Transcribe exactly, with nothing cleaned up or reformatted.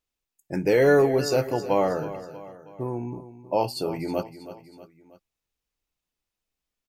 And there was Ethelbald, whom also you must